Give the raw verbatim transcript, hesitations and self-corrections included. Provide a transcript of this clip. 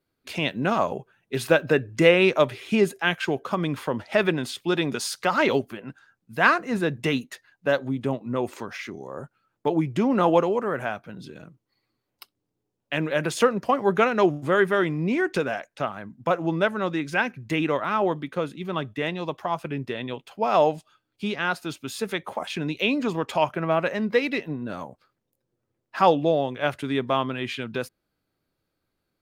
can't know is that the day of his actual coming from heaven and splitting the sky open, that is a date that we don't know for sure, but we do know what order it happens in. And at a certain point, we're going to know very, very near to that time, but we'll never know the exact date or hour, because even like Daniel the prophet in Daniel twelve, he asked a specific question and the angels were talking about it and they didn't know how long after the abomination of death